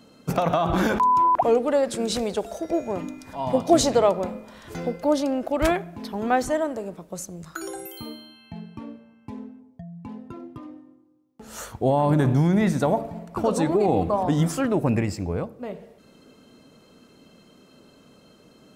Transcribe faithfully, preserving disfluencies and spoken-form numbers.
사람. 얼굴의 중심이죠. 코 부분. 아, 벚꽃이더라고요. 벚꽃인 코를 정말 세련되게 바꿨습니다. 와, 근데 눈이 진짜 확 커지고 입술도 건드리신 거예요? 네.